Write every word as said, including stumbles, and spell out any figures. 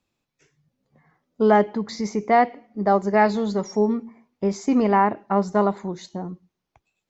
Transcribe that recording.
La toxicitat dels gasos de fum és similar als de la fusta.